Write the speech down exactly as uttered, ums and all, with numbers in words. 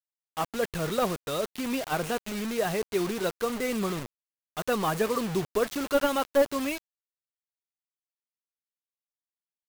आपलं ठरलं होतं की मी अर्धात लिहिली आहे तेवढी रक्कम देईन म्हणून. आता माझ्याकडून दुप्पट शुल्क का मागताय तुम्ही?